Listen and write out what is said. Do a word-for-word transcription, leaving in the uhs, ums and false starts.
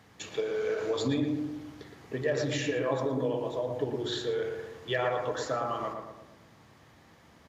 hozni. Ugye ez is azt gondolom az autóbusz járatok számának